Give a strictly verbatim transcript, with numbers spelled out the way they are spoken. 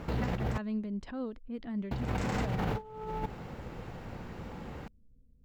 After having been towed, it undertook a